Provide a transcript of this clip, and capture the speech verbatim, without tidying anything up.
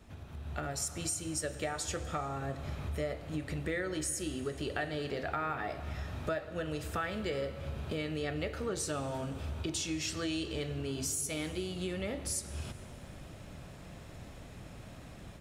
a species of gastropod that you can barely see with the unaided eye. But when we find it in the Amnicola zone, it's usually in these sandy units